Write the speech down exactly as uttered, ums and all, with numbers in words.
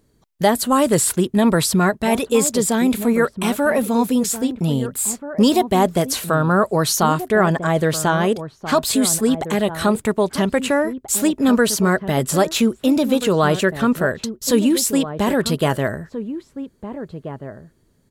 That's why the Sleep Number Smart Bed is designed for your ever-evolving sleep needs. Need a bed that's firmer or softer on either side? Helps you sleep at a comfortable temperature? Sleep Number Smart Beds let you individualize your comfort, so you sleep better together.